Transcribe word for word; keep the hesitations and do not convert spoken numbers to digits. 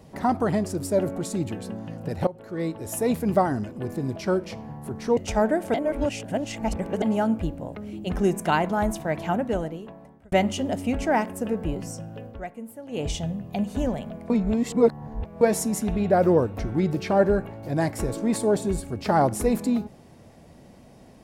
comprehensive set of procedures that help create a safe environment within the church for children. Charter for young people includes guidelines for accountability, prevention of future acts of abuse, reconciliation, and healing. Use U S C C B dot org to read the charter and access resources for child safety